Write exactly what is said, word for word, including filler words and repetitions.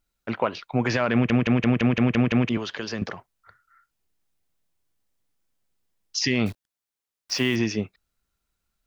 Tal cual, como que se abre mucho, mucho, mucho, mucho, mucho, mucho, mucho, mucho y busca el centro. Sí, sí, sí, sí.